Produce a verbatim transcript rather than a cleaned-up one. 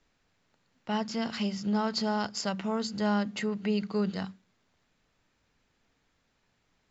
But he's not uh, supposed to be good.